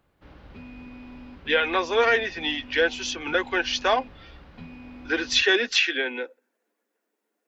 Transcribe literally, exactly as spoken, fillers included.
Yerna ẓriɣ ayen i ten-yeǧǧan susmen akk annect-a, d lettkal i tteklen.